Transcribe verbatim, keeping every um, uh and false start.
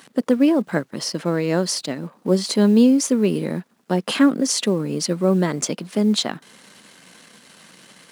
But the real purpose of Ariosto was to amuse the reader by countless stories of romantic adventure.